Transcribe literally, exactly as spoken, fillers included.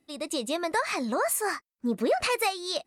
里的姐姐们都很啰嗦，你不用太在意。